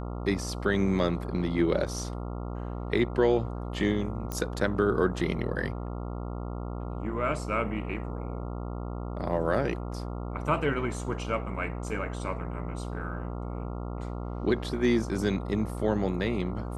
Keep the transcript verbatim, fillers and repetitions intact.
a spring month in the U S? April, June, September, or January? U S, that would be April. All right. I thought they would at least switch it up and like say like Southern Hemisphere. But... Which of these is an informal name